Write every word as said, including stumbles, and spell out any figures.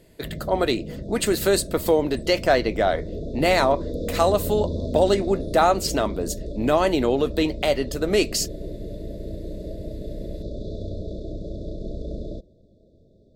comedy, which was first performed a decade ago. Now, colourful Bollywood dance numbers, nine in all, have been added to the mix.